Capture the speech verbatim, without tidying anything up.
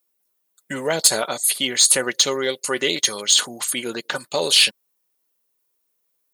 Urata are fierce territorial predators who feel the compulsion.